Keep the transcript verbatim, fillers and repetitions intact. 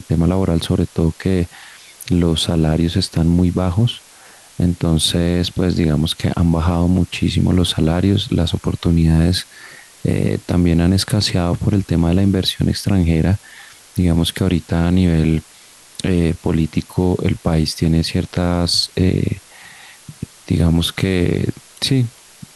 tema laboral, sobre todo que los salarios están muy bajos. Entonces, pues digamos que han bajado muchísimo los salarios, las oportunidades eh, también han escaseado por el tema de la inversión extranjera. Digamos que ahorita a nivel eh, político el país tiene ciertas, eh, digamos que sí,